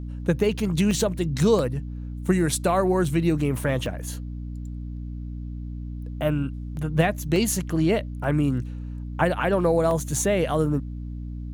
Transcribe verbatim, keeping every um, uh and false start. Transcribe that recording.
that they can do something good for your Star Wars video game franchise. And th- that's basically it. I mean, I, I don't know what else to say other than